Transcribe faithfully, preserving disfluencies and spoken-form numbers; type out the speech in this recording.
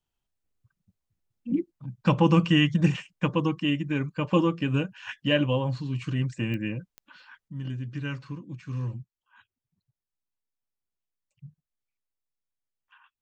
Kapadokya'ya giderim. Kapadokya'ya giderim. Kapadokya'da gel balansız uçurayım seni diye. Milleti birer tur uçururum.